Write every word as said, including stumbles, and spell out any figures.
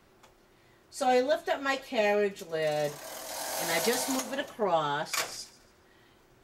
So I lift up my carriage lid and I just move it across,